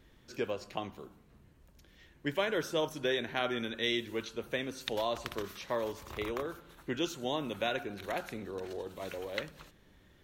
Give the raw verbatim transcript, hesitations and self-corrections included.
give us comfort. We find ourselves today inhabiting an age which the famous philosopher Charles Taylor, who just won the Vatican's Ratzinger Award, by the way,